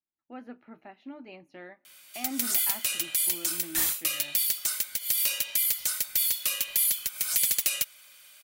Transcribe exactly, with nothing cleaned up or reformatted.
was a professional dancer and an acting school administrator.